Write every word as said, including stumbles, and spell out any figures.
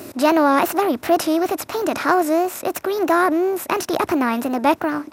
Genoa is very pretty with its painted houses, its green gardens, and the Apennines in the background.